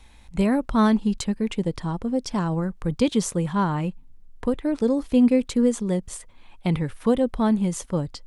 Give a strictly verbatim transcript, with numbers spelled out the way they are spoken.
Thereupon he took her to the top of a tower prodigiously high, put her little finger to his lips, and her foot upon his foot,